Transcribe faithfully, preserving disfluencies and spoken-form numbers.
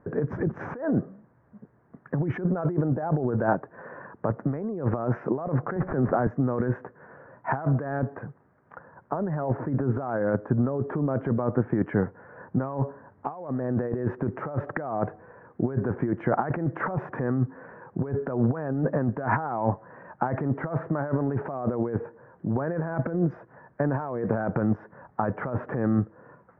It's, it's sin. And we should not even dabble with that. But many of us, a lot of Christians I've noticed, have that unhealthy desire to know too much about the future. No, our mandate is to trust God with the future. I can trust Him with the when and the how. I can trust my Heavenly Father with when it happens and how it happens. I trust Him